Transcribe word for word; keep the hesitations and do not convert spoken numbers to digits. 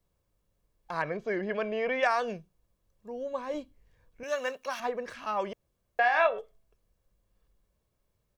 อ่านหนังสือพิมพ์วันนี้หรือยังรู้ไหมเรื่องนั้นกลายเป็นข่าวแล้ว